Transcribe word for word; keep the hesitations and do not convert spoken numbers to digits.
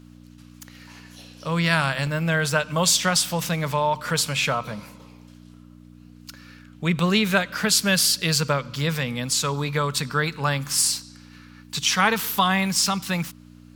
Oh yeah, and then there's that most stressful thing of all, Christmas shopping. We believe that Christmas is about giving, and so we go to great lengths to try to find something